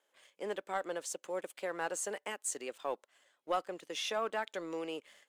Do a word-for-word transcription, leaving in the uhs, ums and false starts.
in the Department of Supportive Care Medicine at City of Hope. Welcome to the show, Doctor Mooney.